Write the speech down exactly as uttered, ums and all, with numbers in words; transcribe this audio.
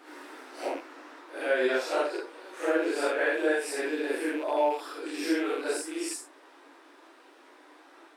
Äh, ja, statt Predator Badlands hätte der Film auch Die Schöne und das Biest